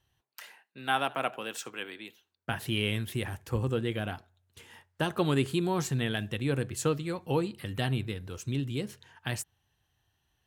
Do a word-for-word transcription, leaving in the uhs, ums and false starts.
Nada para poder sobrevivir. Paciencia, todo llegará. Tal como dijimos en el anterior episodio, hoy el Dani de dos mil diez ha estado